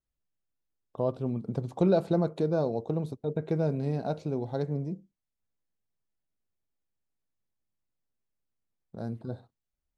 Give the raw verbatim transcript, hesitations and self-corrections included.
قاتل ومد... انت في كل افلامك كده وكل مسلسلاتك كده ان هي قتل وحاجات من دي؟ لا انت